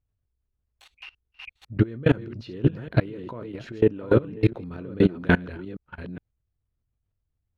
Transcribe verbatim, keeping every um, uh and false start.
Dwe me abical aye kot cwer loyo i kumalo me Uganda.